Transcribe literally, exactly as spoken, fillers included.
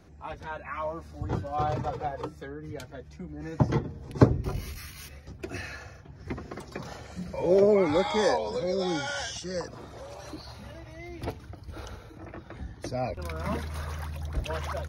I've had hour forty-five, I've had thirty, I've had two minutes. Oh, wow, look at look holy at shit. Zach. Watch that